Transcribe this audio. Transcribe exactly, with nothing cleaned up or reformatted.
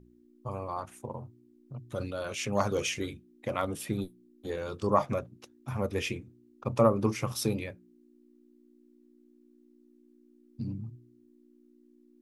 اه عارفه. كان ألفين وواحد وعشرين كان عامل فيه دور احمد احمد لاشين. كان طالع بدور شخصين يعني. مم.